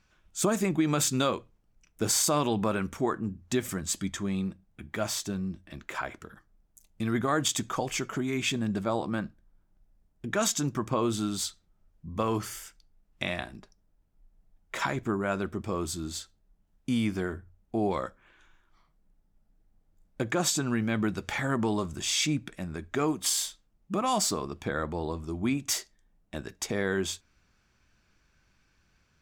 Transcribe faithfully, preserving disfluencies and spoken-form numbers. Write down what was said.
So I think we must note the subtle but important difference between Augustine and Kuyper. In regards to culture creation and development, Augustine proposes both and. Kuyper rather proposes either or. Augustine remembered the parable of the sheep and the goats, but also the parable of the wheat and the tares.